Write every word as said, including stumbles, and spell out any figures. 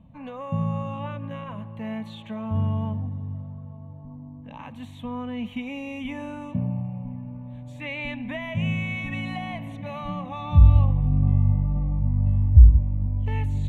No, I'm not that strong. I just wanna hear you saying, baby, let's go home. Let's